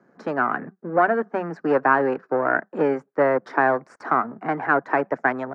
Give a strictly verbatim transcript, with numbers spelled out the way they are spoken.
on. One of the things we evaluate for is the child's tongue and how tight the frenulum